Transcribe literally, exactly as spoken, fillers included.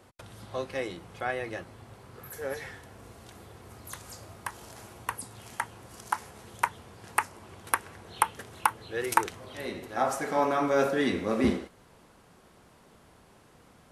Okay, try again. Okay. Very good. Okay, obstacle number three will be